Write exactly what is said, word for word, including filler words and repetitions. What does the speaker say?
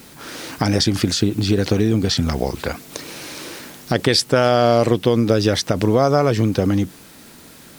anéssim fins al giratori i donéssim la volta. Aquesta rotonda ja està aprovada, l'Ajuntament hi